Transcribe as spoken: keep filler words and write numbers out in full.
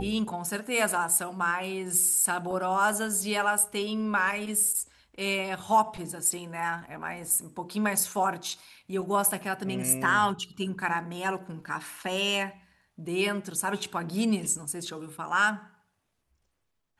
Sim, com certeza. Elas são mais saborosas e elas têm mais é, hops, assim, né? É mais um pouquinho mais forte. E eu gosto daquela também Hum, stout, que tem um caramelo com café dentro, sabe? Tipo a Guinness, não sei se você já ouviu falar.